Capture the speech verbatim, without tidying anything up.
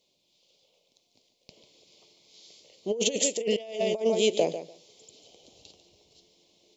Мужик стреляет бандита.